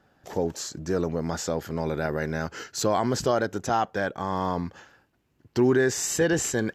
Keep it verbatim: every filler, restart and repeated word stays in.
quotes, dealing with myself and all of that right now. So I'm going to start at the top that um, through this Citizen